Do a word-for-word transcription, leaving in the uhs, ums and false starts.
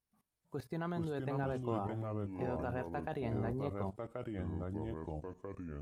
Kuestionamendu etengabekoa edota gertakarien gaineko